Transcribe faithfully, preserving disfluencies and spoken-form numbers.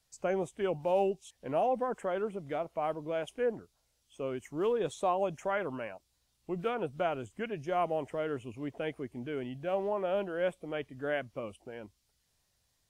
stainless steel bolts, and all of our trailers have got a fiberglass fender. So it's really a solid trailer mount. We've done about as good a job on trailers as we think we can do, and you don't want to underestimate the grab post, man.